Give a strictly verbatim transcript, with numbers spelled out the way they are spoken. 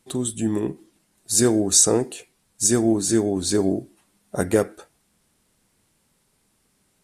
Santos Dumont, zéro cinq, zéro zéro zéro à Gap